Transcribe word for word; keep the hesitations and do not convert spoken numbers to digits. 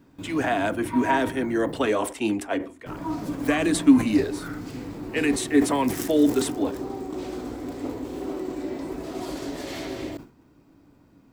you have. If you have him, you're a playoff team type of guy. That is who he is. And it's it's on full display.